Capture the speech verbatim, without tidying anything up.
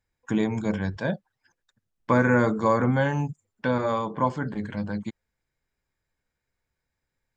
claim कर रहे थे, पर गवर्नमेंट प्रॉफिट देख रहा था कि